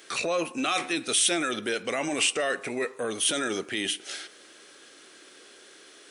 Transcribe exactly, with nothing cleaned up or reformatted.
close, not at the center of the bit, but I'm going to start to where, or the center of the piece.